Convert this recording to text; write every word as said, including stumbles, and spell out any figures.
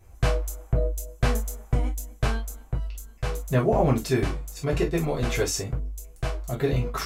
Now what I want to do to make it a bit more interesting, I'm going to increase